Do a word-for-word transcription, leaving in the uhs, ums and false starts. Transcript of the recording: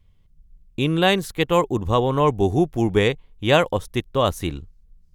Inline স্কেটৰ উদ্ভাৱনৰ বহু পূৰ্বে ইয়াৰ অস্তিত্ব আছিল।